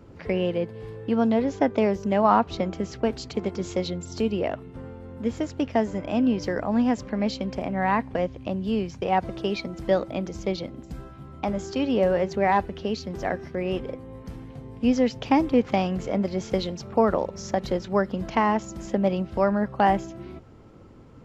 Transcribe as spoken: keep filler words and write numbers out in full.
created, you will notice that there is no option to switch to the Decision Studio. This is because an end user only has permission to interact with and use the applications built in Decisions, and the Studio is where applications are created. Users can do things in the Decisions portal, such as working tasks, submitting form requests,